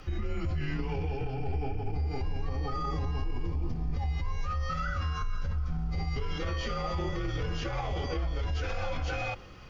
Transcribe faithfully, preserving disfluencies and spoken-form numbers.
Bella ciao, bella ciao, bella ciao, ciao.